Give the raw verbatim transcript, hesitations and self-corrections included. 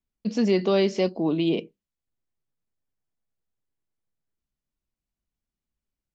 对自己多一些鼓励。